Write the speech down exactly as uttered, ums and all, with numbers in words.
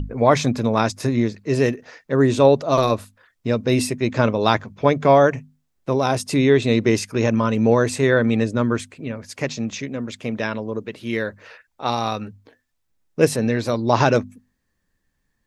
Washington the last two years? Is it a result of, you know, basically kind of a lack of point guard the last two years? You know, you basically had Monty Morris here. I mean, his numbers, you know, his catch and shoot numbers came down a little bit here. Um, listen, there's a lot of